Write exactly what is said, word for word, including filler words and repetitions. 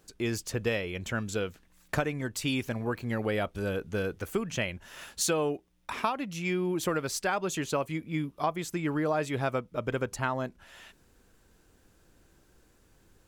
is today in terms of cutting your teeth and working your way up the, the, the food chain. So how did you sort of establish yourself? You you obviously you realize you have a, a bit of a talent.